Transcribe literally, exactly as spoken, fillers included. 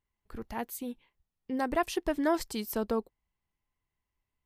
rekrutacji, nabrawszy pewności co do